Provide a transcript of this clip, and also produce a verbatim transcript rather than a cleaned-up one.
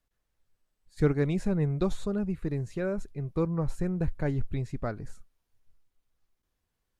Se organizan en dos zonas diferenciadas en torno a sendas calles principales.